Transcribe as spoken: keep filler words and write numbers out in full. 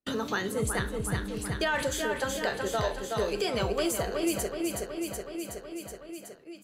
的环境下，第二就是当你感觉到有一点点危险了，预警预警预警预警预警预警预警预警。